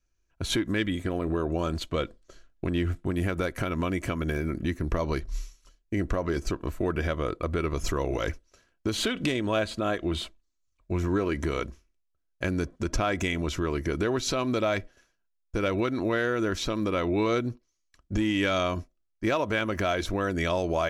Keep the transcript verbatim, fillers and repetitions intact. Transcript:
a suit maybe you can only wear once, but when you when you have that kind of money coming in, you can probably you can probably afford to have a, a bit of a throwaway. The suit game last night was was really good, and the, the tie game was really good. There were some that I that I wouldn't wear. There's some that I would. The uh, the Alabama guys wearing the all white